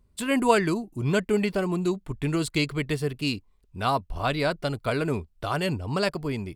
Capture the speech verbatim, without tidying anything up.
Restaurant వాళ్ళు ఉన్నట్టుండి తన ముందు పుట్టినరోజు కేక్ పెట్టేసరికి నా భార్య తన కళ్ళను తానే నమ్మలేకపోయింది.